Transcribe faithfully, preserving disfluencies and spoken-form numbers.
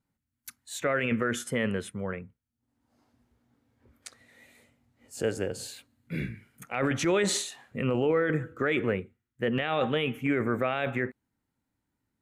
starting in verse ten this morning. It says this, I rejoiced in the Lord greatly, that now at length you have revived your